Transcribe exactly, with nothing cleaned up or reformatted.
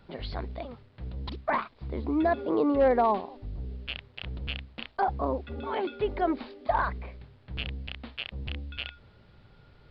or something. Rats, there's nothing in here at all. Uh-oh, I think I'm stuck.